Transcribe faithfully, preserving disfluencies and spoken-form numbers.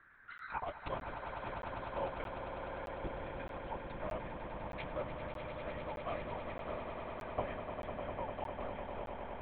Actualmente está operando y desafortunadamente muchos habitantes se han ido a la aumentada, habiendo mucho nuevo urbanismo.